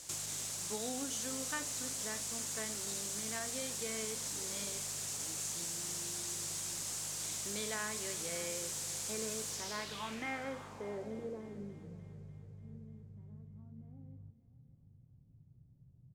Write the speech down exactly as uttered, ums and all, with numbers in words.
Bonjour à toute la compagnie, Mélailleuillette n'est ici. Mélailleuillette, elle est à la grand-messe, Mélailleuillette.